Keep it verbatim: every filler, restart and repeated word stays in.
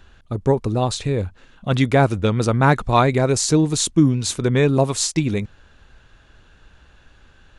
I brought the last here, and you gathered them as a magpie gathers silver spoons for the mere love of stealing.